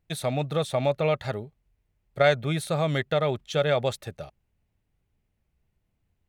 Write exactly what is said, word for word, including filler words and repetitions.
ସମୁଦ୍ର ସମତଳଠାରୁ ପ୍ରାୟ ଦୁଇଶହ ମିଟର ଉଚ୍ଚରେ ଅବସ୍ଥିତ ।